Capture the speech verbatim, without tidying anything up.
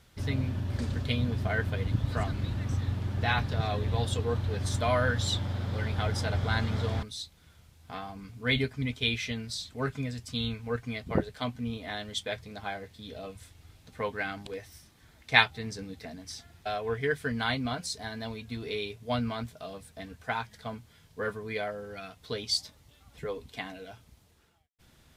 Anything pertaining with firefighting. From that, uh, we've also worked with STARS, learning how to set up landing zones, um, radio communications, working as a team, working as part of the company, and respecting the hierarchy of the program with captains and lieutenants. Uh, we're here for nine months, and then we do a one month of an practicum wherever we are uh, placed throughout Canada.